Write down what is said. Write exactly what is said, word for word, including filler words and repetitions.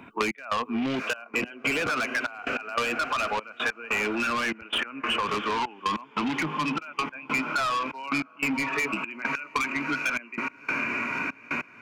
adjudicado muta en alquiler a la, a la venta para poder hacer eh, una nueva inversión sobre otro rubro, ¿no? Muchos contratos se han quitado con índices trimestral, por ejemplo, están en el